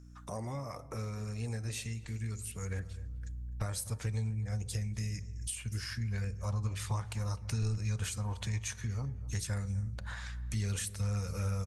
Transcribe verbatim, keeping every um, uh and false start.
Ama e, yine de şeyi görüyoruz böyle. Verstappen'in yani kendi sürüşüyle arada bir fark yarattığı yarışlar ortaya çıkıyor. Geçen bir yarışta